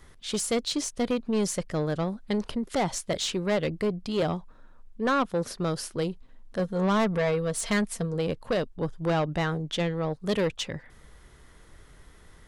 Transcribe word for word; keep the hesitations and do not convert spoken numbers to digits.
She said she studied music a little and confessed that she read a good deal, novels mostly, though the library was handsomely equipped with well-bound general literature.